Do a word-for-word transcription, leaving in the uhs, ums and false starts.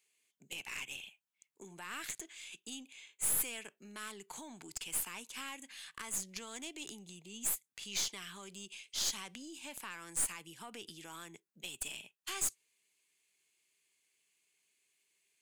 ببره. اون وقت این سر مالکوم بود که سعی کرد از جانب انگلیس پیشنهادی شبیه فرانسوی ها به ایران بده. پس